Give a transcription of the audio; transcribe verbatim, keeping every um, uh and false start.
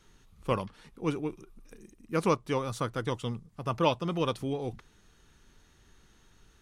för dem. Och, och jag tror att jag har sagt att, jag också, att han pratar med båda två och